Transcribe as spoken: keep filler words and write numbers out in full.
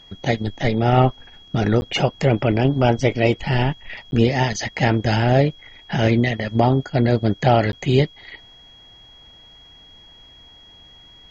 តែមិនតែមកមកលោកឈប់ត្រឹមប៉ុណ្ណឹងបានសេចក្តីថាវាអសកម្មទៅហើយហើយអ្នកដែលបងក៏នៅបន្តទៅទៀត